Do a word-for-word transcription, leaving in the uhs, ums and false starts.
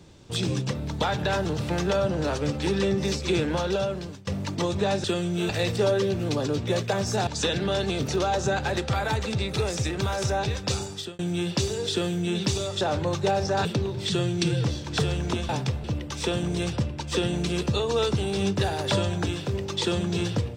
Pàdánù fún lọ́rùn, I've been killing this game ọlọ́run. Mo ga ṣoyin ẹjọ́ rírun, I no get answer. Send money to Aza, I dey para gidi gan ṣe Maza. Ṣoyin, ṣoyin, ṣàmó Gaza. Ṣoyin, ṣoyin, ṣoyin, ṣoyin, owó mi dà. Ṣoyin, ṣoyin.